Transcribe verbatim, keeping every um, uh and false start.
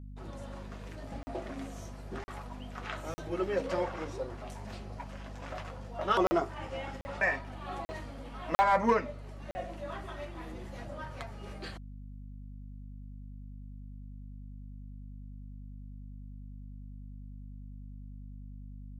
बोलो भी अच्छा क्वेश्चन ना बोलो ना Marabun